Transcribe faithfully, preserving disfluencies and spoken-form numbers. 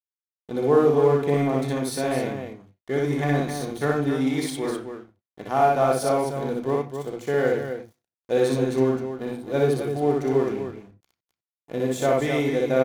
And the word of the Lord came unto him, saying, Go thee hence, and turn to the eastward, and hide thyself in the brook of Cherith, that is in the Jordan, that is before Jordan. And it shall be that thou